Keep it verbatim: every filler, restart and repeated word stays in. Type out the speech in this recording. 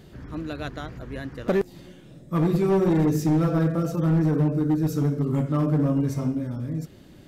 हम लगातार अभियान चला। अभी जो शिमला बाईपास और अन्य जगहों पे भी जो सड़क दुर्घटनाओं के मामले सामने आ रहे हैं,